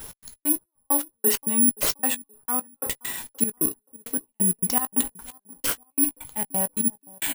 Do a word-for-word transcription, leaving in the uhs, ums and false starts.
Thank you all for listening. A special shout out to Leslie and my dad for listening and